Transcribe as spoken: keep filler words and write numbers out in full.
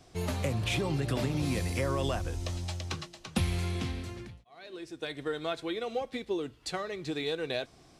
and Jill Nicolini in Air eleven. All right, Lisa, thank you very much. Well, you know, more people are turning to the internet.